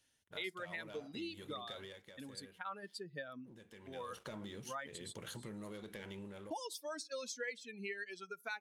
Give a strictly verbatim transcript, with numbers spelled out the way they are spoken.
Abraham believed God, and it was accounted to him for righteousness. Paul's first illustration here is of the fact